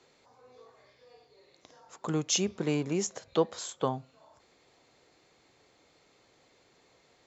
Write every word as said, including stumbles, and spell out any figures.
включи плейлист топ сто